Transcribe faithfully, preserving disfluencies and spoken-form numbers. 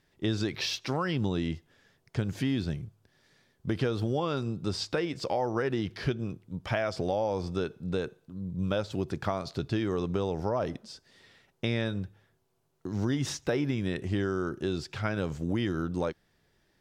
is extremely confusing. Because one, the states already couldn't pass laws that, that mess with the Constitution or the Bill of Rights. And restating it here is kind of weird. Like,